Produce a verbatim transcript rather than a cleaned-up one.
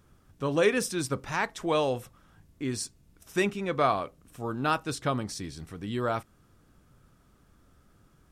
The latest is the Pac twelve is thinking about, for not this coming season, for the year after,